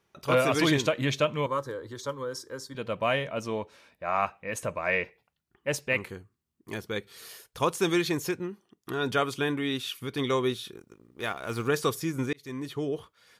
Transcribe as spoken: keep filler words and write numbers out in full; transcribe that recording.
Trotzdem äh, achso, hier, sta- hier stand nur, warte, hier stand nur, er ist, er ist wieder dabei. Also, ja, er ist dabei. Er ist back. Okay, er ist back. Trotzdem würde ich ihn sitten. Äh, Jarvis Landry, ich würde den, glaube ich, ja, also Rest of Season sehe ich den nicht hoch.